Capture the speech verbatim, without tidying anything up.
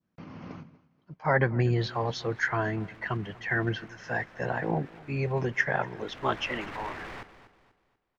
A part of me is also trying to come to terms with the fact that I won't be able to travel as much anymore.